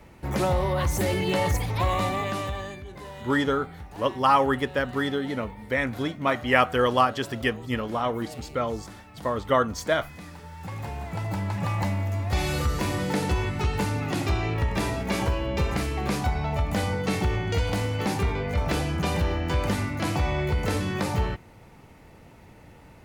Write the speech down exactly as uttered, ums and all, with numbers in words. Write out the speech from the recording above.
Crow, I say yes, and breather. Let Lowry get that breather. You know, Van Vliet might be out there a lot just to give, you know, Lowry some spells as far as guarding Steph.